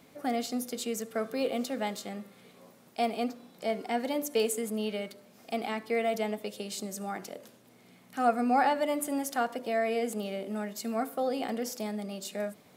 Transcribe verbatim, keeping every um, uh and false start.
clinicians to choose appropriate intervention, and in, an evidence base is needed and accurate identification is warranted. However, more evidence in this topic area is needed in order to more fully understand the nature of